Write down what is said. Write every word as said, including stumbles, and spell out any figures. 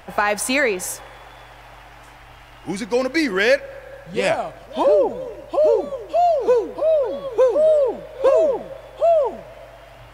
The five series. Who's it gonna be, Red? Yeah. Who? Who? Who? Who? Who? Who? Who?